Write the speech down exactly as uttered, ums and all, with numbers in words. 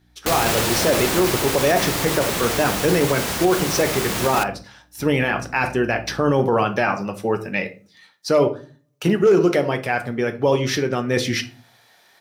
drive, like we said, they drove the football. They actually picked up a first down. Then they went four consecutive drives, three and outs after that turnover on downs on the fourth and eighth. So can you really look at Mike Kafka and be like, well, you should have done this. You should.